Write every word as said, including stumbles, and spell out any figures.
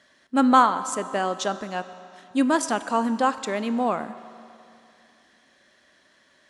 "Mamma," said Belle, jumping up, "you must not call him doctor any more."